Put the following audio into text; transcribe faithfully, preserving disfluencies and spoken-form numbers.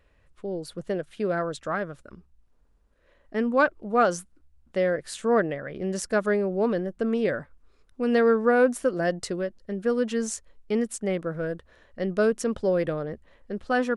fools within a few hours' drive of them. And what was there extraordinary in discovering a woman at the mere, when there were roads that led to it, and villages in its neighborhood, and boats employed on it, and pleasure